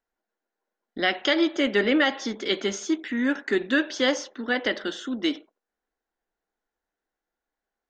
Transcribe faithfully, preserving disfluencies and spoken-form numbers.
La qualité de l'hématite était si pure que deux pièces pourraient être soudées.